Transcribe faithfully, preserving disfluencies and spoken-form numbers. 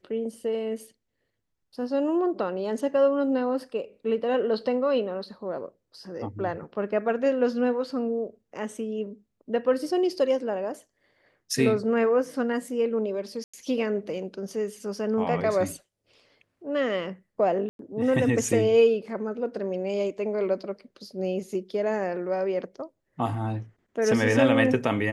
Princess. O sea, son un montón y han sacado unos nuevos que literal los tengo y no los he jugado. O sea, de Ajá. plano. Porque aparte los nuevos son así, de por sí son historias largas. Los Sí. nuevos son así, el universo es gigante, entonces, o sea, nunca Ay, sí. acabas. Nah, ¿cuál? Uno lo Sí. empecé y jamás lo terminé y ahí tengo el otro que pues ni siquiera lo he abierto. Ajá. Pero Se me sí viene a la mente son, también